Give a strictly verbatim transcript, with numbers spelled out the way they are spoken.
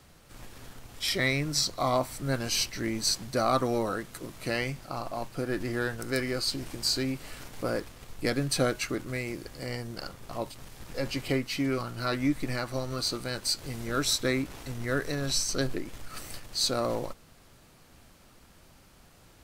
chains off ministries dot org. Okay, uh, I'll put it here in the video so you can see, but get in touch with me and I'll educate you on how you can have homeless events in your state, in your inner city. So